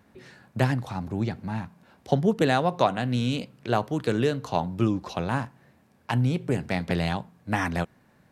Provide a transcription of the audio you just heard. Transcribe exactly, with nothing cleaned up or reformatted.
ด้านความรู้อย่างมากผมพูดไปแล้วว่าก่อนหน้านี้เราพูดกันเรื่องของ blue collar อันนี้เปลี่ยนแปลงไปแล้วนานแล้ว